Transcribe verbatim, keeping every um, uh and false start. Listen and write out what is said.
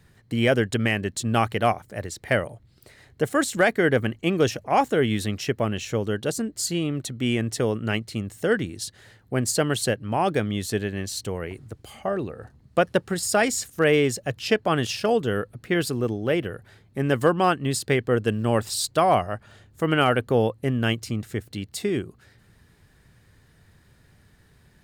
The other demanded to knock it off at his peril. The first record of an English author using chip on his shoulder doesn't seem to be until nineteen thirties, when Somerset Maugham used it in his story, The Parlour. But the precise phrase, a chip on his shoulder, appears a little later in the Vermont newspaper The North Star from an article in nineteen fifty-two.